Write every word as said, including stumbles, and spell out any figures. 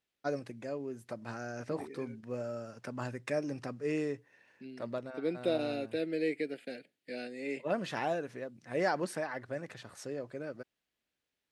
بعد ما تتجوز، طب هتخطب، آه، طب هتتكلم، طب ايه؟ امم طب انا طب انت آه، تعمل ايه كده فعلا؟ يعني ايه؟ والله مش عارف يا ابني. هي بص، هي عجباني كشخصيه وكده،